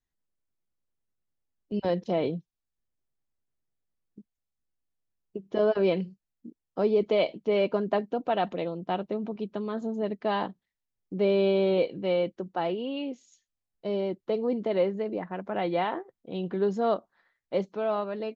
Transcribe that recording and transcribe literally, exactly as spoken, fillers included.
No, Chay, todo bien. Oye, te, te contacto para preguntarte un poquito más acerca de, de tu país. Eh, tengo interés de viajar para allá e incluso es probable